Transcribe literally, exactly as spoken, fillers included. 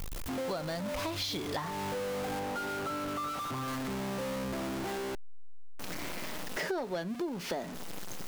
我们开始了。课文部分